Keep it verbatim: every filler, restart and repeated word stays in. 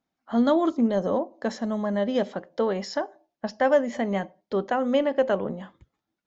El nou ordinador, que s'anomenaria Factor S, estava dissenyat totalment a Catalunya.